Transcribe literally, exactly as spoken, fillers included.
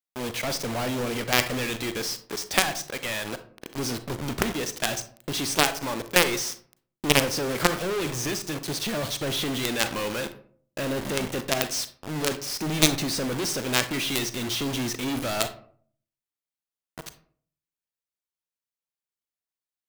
really trust him. Why do you want to get back in there to do this this test again? This is the previous test, and she slaps him on the face. Yeah, so like her whole existence was challenged by Shinji in that moment, and I think that that's what's leading to some of this stuff. And now here she is in Shinji's Eva.